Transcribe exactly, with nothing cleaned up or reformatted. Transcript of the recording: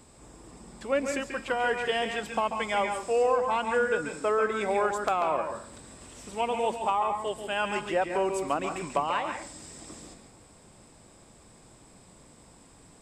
Twin supercharged engines pumping out four hundred thirty horsepower. This is one of the most powerful family jet boats money can buy.